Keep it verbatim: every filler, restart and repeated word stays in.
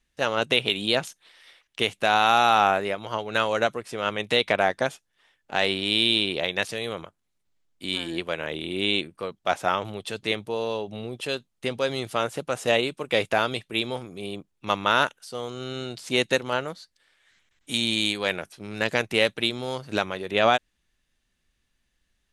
se llama Tejerías, que está, digamos, a una hora aproximadamente de Caracas. Ahí, ahí nació mi mamá. Y Ah, bueno, ahí co- pasábamos mucho tiempo, mucho tiempo de mi infancia pasé ahí porque ahí estaban mis primos. Mi mamá son siete hermanos y bueno, una cantidad de primos, la mayoría